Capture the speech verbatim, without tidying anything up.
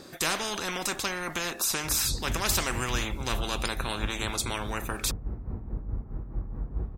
dabbled in multiplayer a bit since, like, the last time I really leveled up in a Call of Duty game was Modern Warfare two.